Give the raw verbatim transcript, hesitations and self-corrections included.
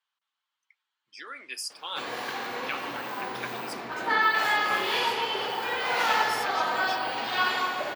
During this time, Guthrie had kept his control.